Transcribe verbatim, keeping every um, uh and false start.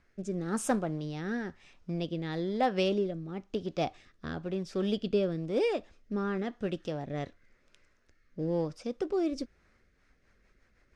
நாசம் பண்ணியா, இன்னைக்கு நல்லா வேலியில் மாட்டிக்கிட்ட அப்படின்னு சொல்லிக்கிட்டே வந்து மானை பிடிக்க வர்றார். ஓ செத்து போயிருச்சு